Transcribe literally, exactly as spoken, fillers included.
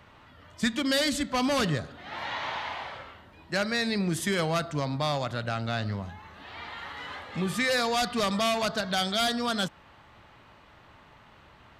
Si tumeishi pamoja? Jameni, msiwe watu ambao watadanganywa. Msiwe watu ambao watadanganywa na